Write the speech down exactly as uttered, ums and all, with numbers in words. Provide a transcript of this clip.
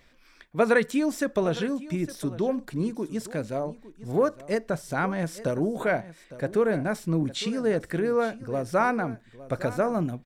Возвратился, положил перед судом книгу и сказал: «Вот эта самая старуха, которая нас научила и открыла глаза нам, показала нам